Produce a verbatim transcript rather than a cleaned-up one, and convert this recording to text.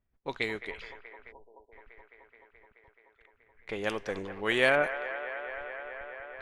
Ok, ok. Ok, ya lo tengo. Voy a